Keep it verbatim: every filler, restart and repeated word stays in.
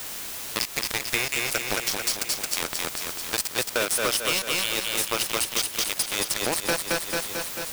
Это сложнее, это сложнее,